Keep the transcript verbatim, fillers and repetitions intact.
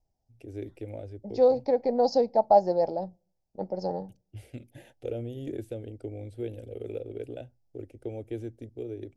que se quemó hace Yo poco. creo que no soy capaz de verla en persona. Para mí es también como un sueño, la verdad, verla, porque como que ese tipo de